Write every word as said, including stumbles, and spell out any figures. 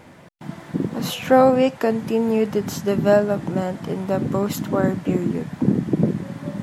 Ostrowiec continued its development in the postwar period.